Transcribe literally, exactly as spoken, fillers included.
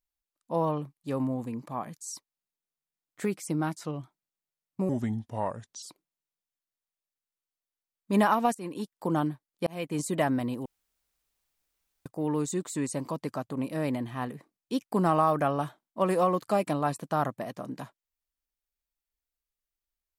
all your moving parts. Trixie Matchell, Moving Parts. Minä avasin ikkunan ja heitin sydämeni ulos. Kuului syksyisen kotikatuni öinen häly. Ikkunalaudalla oli ollut kaikenlaista tarpeetonta.